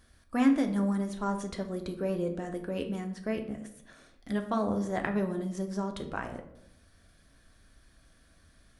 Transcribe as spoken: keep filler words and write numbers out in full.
Grant that no one is positively degraded by the great man's greatness, and it follows that everyone is exalted by it.